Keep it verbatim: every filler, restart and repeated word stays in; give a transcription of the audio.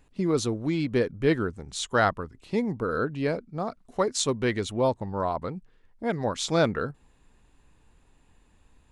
He was a wee bit bigger than Scrapper the Kingbird, yet not quite so big as Welcome Robin, and more slender.